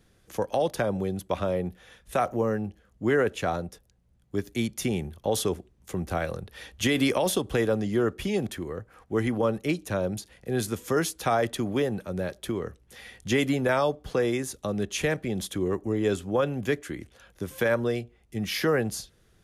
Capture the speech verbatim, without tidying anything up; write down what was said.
For all-time wins behind Thatwarn Weerachant with eighteen, also from Thailand. J D also played on the European Tour, where he won eight times and is the first Thai to win on that tour. J D now plays on the Champions Tour, where he has one victory, the Family Insurance